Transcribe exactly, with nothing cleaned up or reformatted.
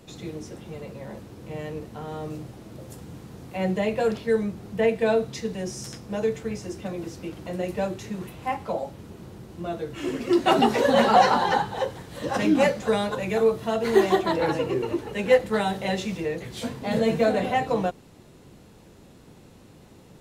students of Hannah Arendt, and um, and they go to hear, they go to this, Mother Teresa is coming to speak, and they go to heckle Mother Teresa. They get drunk, they go to a pub in Manchester, they get, they get drunk, as you do, and they go to heckle Mother